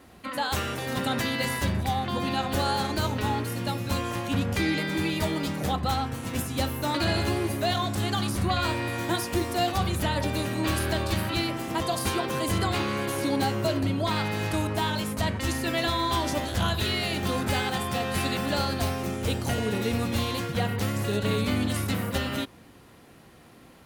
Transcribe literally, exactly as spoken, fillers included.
Ça, tout un bidet se prend pour une armoire normande, c'est un peu ridicule et puis on n'y croit pas. Et si afin de vous faire entrer dans l'histoire, un sculpteur envisage de vous statuifier, attention président, si on a bonne mémoire, tôt ou tard les statues se mélangent au gravier, tôt ou tard la statue se déboulonne, écroule les momies, les piafs se réunissent.